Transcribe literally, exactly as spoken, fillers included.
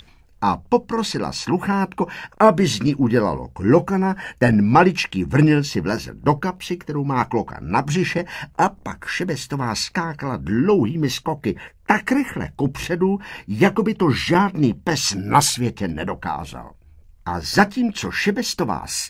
a poprosila sluchátko, aby z ní udělalo klokana. Ten maličký vrnil si vlezl do kapsy, kterou má klokan na břiše, a pak Šebestová skákala dlouhými skoky tak rychle kupředu, jako by to žádný pes na světě nedokázal. A zatímco Šebestová